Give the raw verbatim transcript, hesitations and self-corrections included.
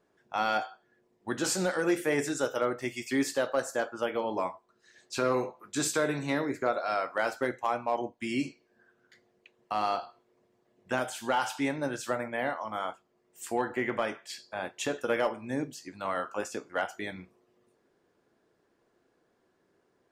Uh, we're just in the early phases. I thought I would take you through step by step as I go along. So just starting here, we've got a Raspberry Pi Model B. Uh, that's Raspbian that is running there on a four gigabyte uh, chip that I got with Noobs, even though I replaced it with Raspbian